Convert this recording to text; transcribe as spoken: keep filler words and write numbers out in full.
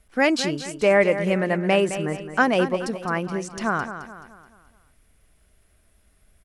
Frenchie stared at him in amazement, unable to find his tongue.